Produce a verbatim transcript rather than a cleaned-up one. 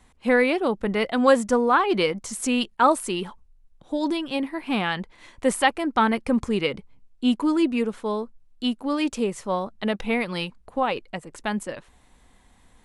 Harriet opened it and was delighted to see Elsie holding in her hand the second bonnet completed, equally beautiful, equally tasteful, and apparently quite as expensive.